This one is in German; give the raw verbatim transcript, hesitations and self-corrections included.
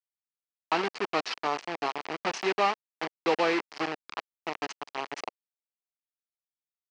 Alle Zufahrtsstraßen waren unpassierbar und dabei somit